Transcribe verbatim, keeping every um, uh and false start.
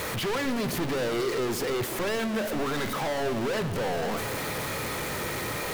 Joining me today is a friend we're going to call Red Bull.